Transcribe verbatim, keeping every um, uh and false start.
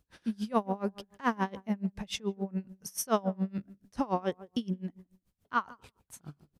jag är en person som tar in allt.